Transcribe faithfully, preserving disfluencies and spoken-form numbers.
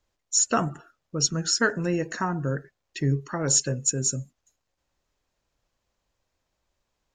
Stump was most certainly a convert to Protestantism.